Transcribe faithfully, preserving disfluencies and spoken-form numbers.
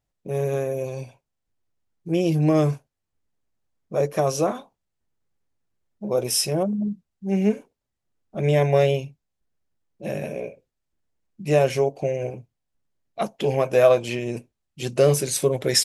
É, minha irmã vai casar agora esse ano. Uhum. A minha mãe viajou com a turma dela de, de dança, eles foram para